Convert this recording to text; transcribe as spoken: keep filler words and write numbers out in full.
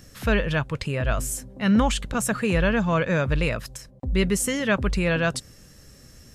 för rapporteras. En norsk passagerare har överlevt. B B C rapporterar att